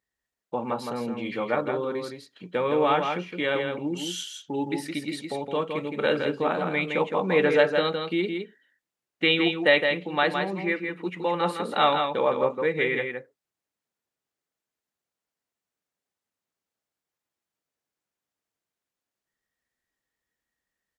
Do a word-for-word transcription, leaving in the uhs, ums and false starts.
formação de jogadores. Então eu acho que é um dos clubes que despontam aqui no Brasil, claramente é o Palmeiras. É tanto que tem o técnico mais longevo do futebol nacional, que é o Abel Ferreira.